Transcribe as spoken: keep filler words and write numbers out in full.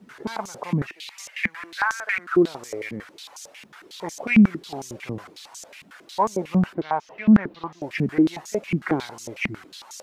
forma come se fosse un dare ed un avere. E quindi il punto. Ogni nostra azione produce degli effetti karmici.